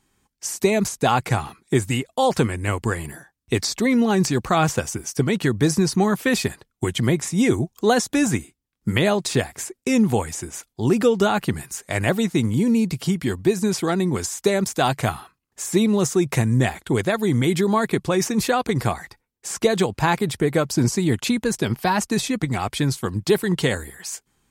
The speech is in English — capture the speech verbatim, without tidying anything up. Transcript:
Stamps dot com is the ultimate no-brainer. It streamlines your processes to make your business more efficient, which makes you less busy. Mail checks, invoices, legal documents, and everything you need to keep your business running with Stamps dot com. Seamlessly connect with every major marketplace and shopping cart. Schedule package pickups and see your cheapest and fastest shipping options from different carriers.